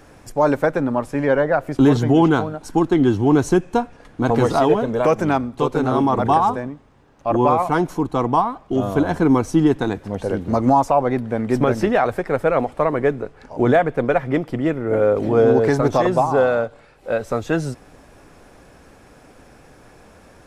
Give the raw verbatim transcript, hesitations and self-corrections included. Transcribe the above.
الاسبوع اللي فات ان مارسيليا راجع في سبورتنج لشبونه سبورتنج لشبونه ستة مركز اول، توتنهام توتنهام أربعة أربعة وفرانكفورت أربعة وفي آه. الآخر مارسيليا ثلاثة. مجموعة صعبة جدا جدا. مارسيليا على فكرة فرقة محترمة جدا ولعبت امبارح جيم كبير وكسبت أربعة. سانشيز